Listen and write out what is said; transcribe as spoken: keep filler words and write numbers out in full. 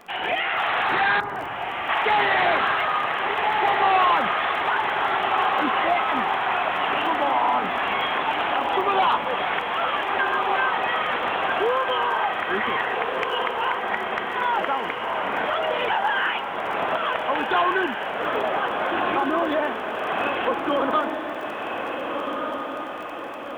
Yeah! Get it! Come on! He's hitting! Come on! Now some of that! Down! Are we down in? I know, yeah. What's going on?